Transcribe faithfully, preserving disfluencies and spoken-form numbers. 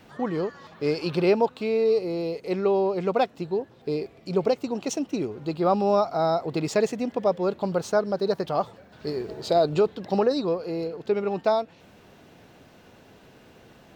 julio eh, y creemos que eh, es, lo, es lo práctico. Eh, ¿Y lo práctico en qué sentido? De que vamos a, a utilizar ese tiempo para poder conversar materias de trabajo. Eh, o sea, yo, como le digo, eh, ustedes me preguntaban,